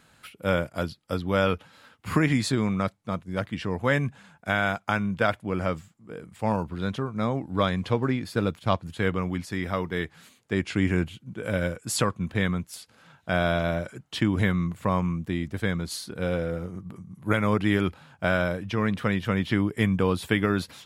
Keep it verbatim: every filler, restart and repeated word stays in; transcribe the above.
uh, as as well pretty soon, not not exactly sure when, uh, and that will have uh, former presenter now, Ryan Tubridy, still at the top of the table, and we'll see how they, they treated uh, certain payments uh, to him from the, the famous uh, Renault deal uh, during twenty twenty-two in those figures.